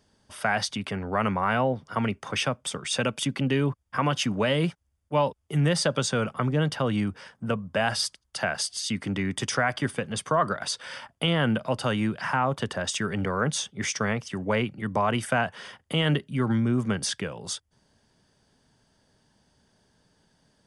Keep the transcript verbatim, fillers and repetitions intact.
fast you can run a mile, how many push-ups or sit-ups you can do, how much you weigh. Well, in this episode, I'm going to tell you the best tests you can do to track your fitness progress. And I'll tell you how to test your endurance, your strength, your weight, your body fat, and your movement skills.